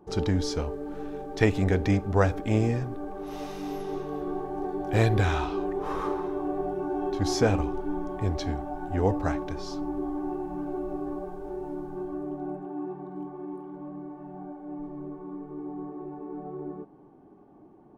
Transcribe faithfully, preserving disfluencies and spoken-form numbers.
to do so. Taking a deep breath in and out to settle into your practice.